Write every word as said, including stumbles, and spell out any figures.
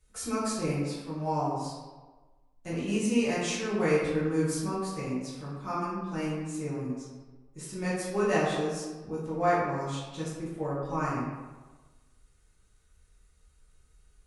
Smoke stains from walls. An easy and sure way to remove smoke stains from common plain ceilings is to mix wood ashes with the whitewash just before applying.